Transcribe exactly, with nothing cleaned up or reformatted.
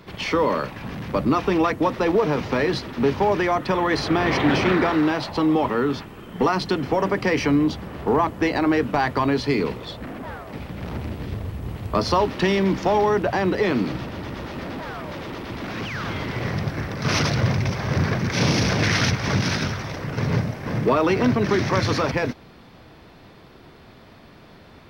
Sure, but nothing like what they would have faced before the artillery smashed machine gun nests and mortars, blasted fortifications, rocked the enemy back on his heels. Assault team forward and in. While the infantry presses ahead,